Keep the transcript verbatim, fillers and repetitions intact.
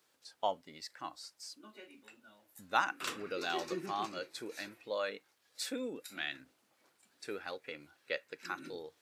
of these costs. Not anymore, no. That would allow the farmer to employ two men to help him get the cattle